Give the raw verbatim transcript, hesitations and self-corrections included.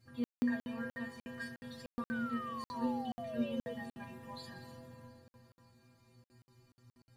y el calor casi exclusivamente del sol, incluyendo las mariposas.